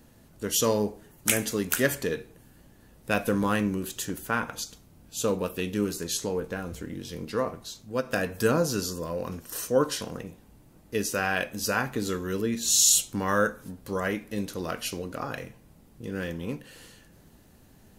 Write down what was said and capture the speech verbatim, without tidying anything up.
They're so mentally gifted that their mind moves too fast. So what they do is they slow it down through using drugs. What that does is, though, unfortunately, is that Zach is a really smart, bright, intellectual guy. You know what I mean?